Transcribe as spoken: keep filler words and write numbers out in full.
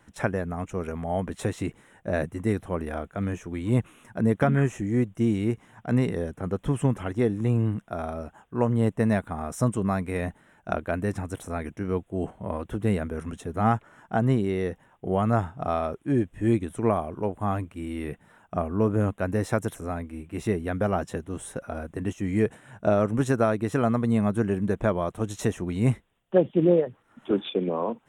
차례 낭조를 뭐 비쳐시 디데토리아 까면슈기 아니 까면슈유디 아니 단다 투송 타르게 링 롬예 때네가 선조나게 간대 장들사게 두고 투대 양배rum체다 아니 와나 우 뷰기 줄라 로칸기 로베 간대 샤들사기 게시 양배라체도 덴데슈유 rum체다 게실라나바니 가줄 이름데 패바 도지체슈기 됐을래 좋지노